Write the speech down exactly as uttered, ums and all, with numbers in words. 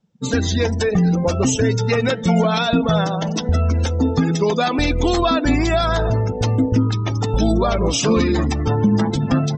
Se siente cuando se llena tu alma de toda mi cubanía. Cubano soy,